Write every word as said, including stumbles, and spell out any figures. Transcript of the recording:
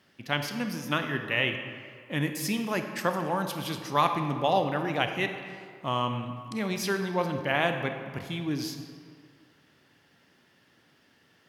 Times. Sometimes it's not your day. And it seemed like Trevor Lawrence was just dropping the ball whenever he got hit. Um, you know, he certainly wasn't bad, but but he was